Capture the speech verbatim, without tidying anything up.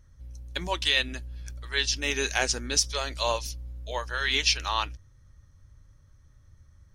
Imogen originated as a misspelling of or variation on